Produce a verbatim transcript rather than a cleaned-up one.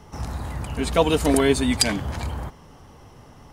There's a couple different ways that you can